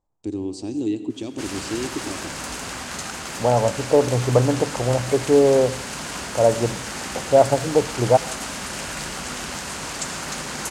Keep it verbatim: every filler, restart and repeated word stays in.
Pero, ¿sabes? Lo había escuchado, pero no sé de qué trata. Bueno, consiste principalmente es como una especie de- para que sea fácil de explicar.